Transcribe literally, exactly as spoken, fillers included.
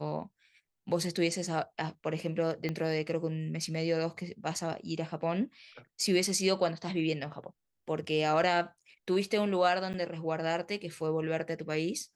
vos estuvieses, a- a- por ejemplo, dentro de creo que un mes y medio o dos que vas a ir a Japón, si hubiese sido cuando estás viviendo en Japón. Porque ahora tuviste un lugar donde resguardarte, que fue volverte a tu país,